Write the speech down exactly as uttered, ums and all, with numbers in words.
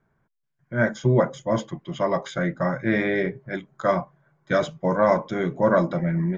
Üheks uueks vastutusalaks sai ka E E L K diasporaatöö korraldamine,